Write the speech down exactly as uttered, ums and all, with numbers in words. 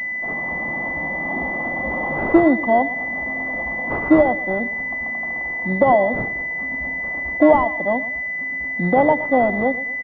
cinco, siete, dos, cuatro de la serie